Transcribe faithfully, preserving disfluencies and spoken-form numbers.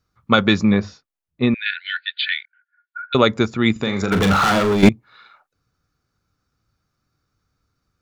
my business in that market change. I feel like the three things that have been highly